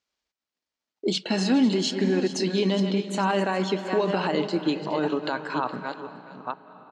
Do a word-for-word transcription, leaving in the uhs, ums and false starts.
Ich persönlich gehöre zu jenen, die zahlreiche Vorbehalte gegen Eurodac haben.